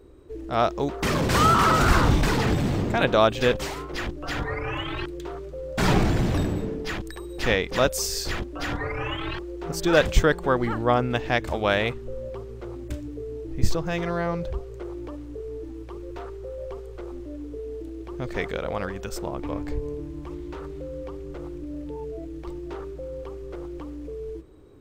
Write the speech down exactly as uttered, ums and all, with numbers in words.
Uh, oh. Kind of dodged it. Okay, let's... Let's do that trick where we run the heck away. He's still hanging around? Okay, good. I want to read this logbook.